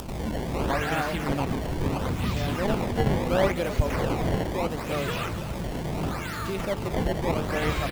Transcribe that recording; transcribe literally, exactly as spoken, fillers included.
Yeah, no one's very good at Pokemon. Keep up the